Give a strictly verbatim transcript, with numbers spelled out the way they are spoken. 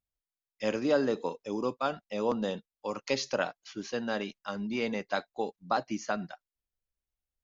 Erdialdeko Europan egon den orkestra-zuzendari handienetako bat izan da.